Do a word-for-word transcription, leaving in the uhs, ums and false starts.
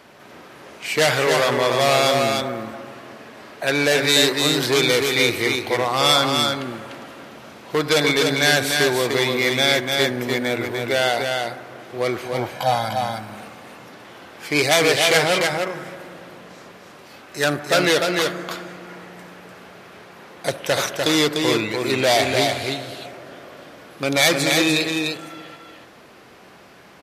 شهر رمضان الذي أنزل فيه القرآن هدى للناس وبينات من الهدى والفرقان. في هذا الشهر ينطلق التخطيط الإلهي من أجل